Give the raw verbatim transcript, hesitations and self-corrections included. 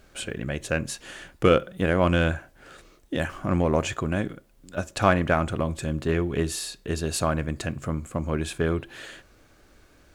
certainly made sense. But, you know, on a yeah, on a more logical note, uh, tying him down to a long-term deal is is a sign of intent from, from Huddersfield.